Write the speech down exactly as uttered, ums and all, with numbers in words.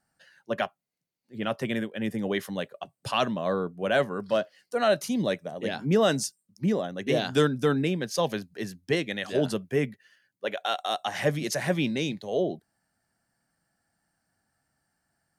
like a, you're not taking anything, anything away from like a Parma or whatever, but they're not a team like that. Like yeah. Milan's Milan, like they, yeah. their their name itself is is big, and it yeah. holds a big, like a, a heavy. It's a heavy name to hold.